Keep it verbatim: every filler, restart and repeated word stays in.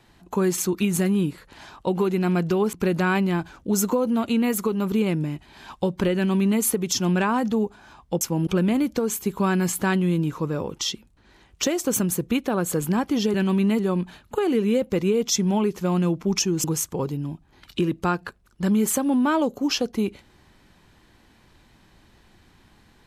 koje su iza njih, o godinama dosta predanja u zgodno i nezgodno vrijeme, o predanom i nesebičnom radu, o svom plemenitosti koja nastanjuje njihove oči. Često sam se pitala sa znatiželjanom i neljom koje li lijepe riječi molitve one upućuju Gospodinu, ili pak da mi je samo malo kušati